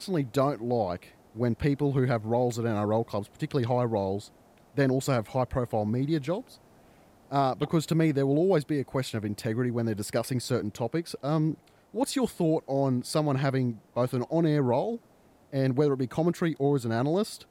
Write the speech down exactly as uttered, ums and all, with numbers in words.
personally don't like when people who have roles at N R L clubs, particularly high roles, then also have high-profile media jobs. Uh, because to me, there will always be a question of integrity when they're discussing certain topics. Um, what's your thought on someone having both an on-air role and whether it be commentary or as an analyst,